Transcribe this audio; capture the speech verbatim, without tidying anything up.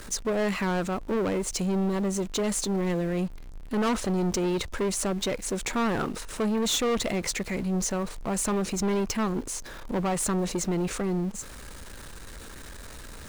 were, however, always to him matters of jest and raillery, and often, indeed, proved subjects of triumph, for he was sure to extricate himself by some of his many talents, or by some of his many friends.